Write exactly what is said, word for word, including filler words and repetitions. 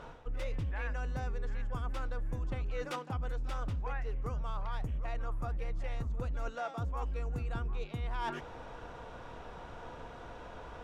Dick. Ain't no love in the streets where I'm from. The food chain is on top of the slum. Bitches broke my heart. Had no fucking chance with no love. I'm smoking weed. I'm getting high.